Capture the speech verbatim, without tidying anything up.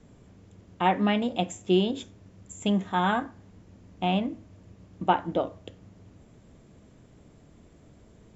Armani Exchange Singha and Bardot